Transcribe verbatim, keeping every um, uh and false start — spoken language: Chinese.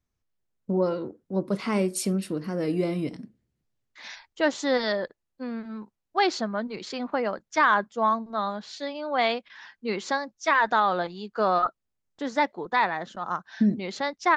我我不太清楚它的渊源。就是嗯，为什么女性会有嫁妆呢？是因为女生嫁到了一个，就是在古代来说啊，嗯女生嫁